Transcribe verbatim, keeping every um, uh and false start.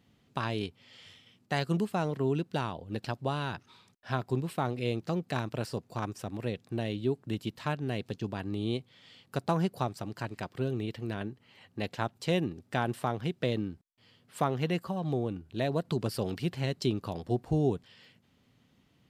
ไปแต่คุณผู้ฟังรู้หรือเปล่านะครับว่าหากคุณผู้ฟังเองต้องการประสบความสำเร็จในยุคดิจิทัลในปัจจุบันนี้ก็ต้องให้ความสำคัญกับเรื่องนี้ทั้งนั้นนะครับเช่นการฟังให้เป็นฟังให้ได้ข้อมูลและวัตถุประสงค์ที่แท้จริงของผู้พูด